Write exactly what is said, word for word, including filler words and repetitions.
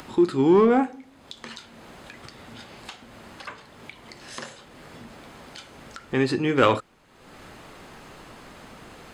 Goed roeren. En is het nu wel